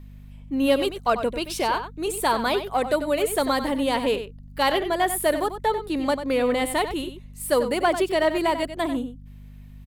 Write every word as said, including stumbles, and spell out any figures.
नियमित ऑटोपेक्षा मी सामायिक ऑटोमुळे समाधानी आहे, कारण मला सर्वोत्तम किंमत मिळवण्यासाठी सौदेबाजी करावी लागत नाही.